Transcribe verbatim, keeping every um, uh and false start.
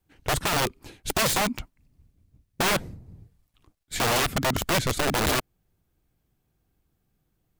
Der er skrevet, spis sundt. Ja, siger jeg, fordi du spiser så det.